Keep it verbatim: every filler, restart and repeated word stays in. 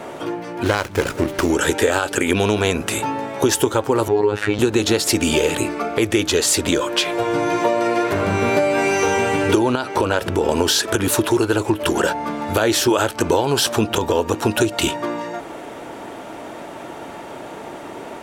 L'arte, la cultura, i teatri, i monumenti. Questo capolavoro è figlio dei gesti di ieri e dei gesti di oggi. Dona con Art Bonus per il futuro della cultura. Vai su art bonus punto gov punto it.